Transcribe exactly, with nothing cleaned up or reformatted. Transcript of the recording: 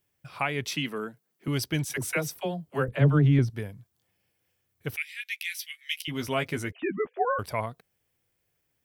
high achiever who has been successful wherever he has been. If I had to guess what Mickey was like as a kid before our talk,